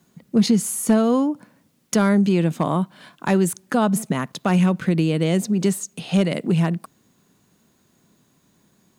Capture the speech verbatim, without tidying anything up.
which is so darn beautiful. I was gobsmacked by how pretty it is. We just hit it. We had